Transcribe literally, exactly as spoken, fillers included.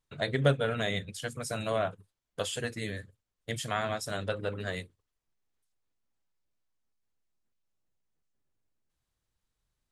اجيب بدله لونها ايه؟ انت شايف مثلا ان هو بشرتي يمشي معاها مثلا بدله لونها ايه؟